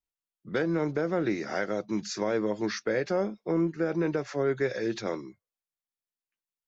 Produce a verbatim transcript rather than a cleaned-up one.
Ben und Beverly heiraten zwei Wochen später und werden in der Folge Eltern.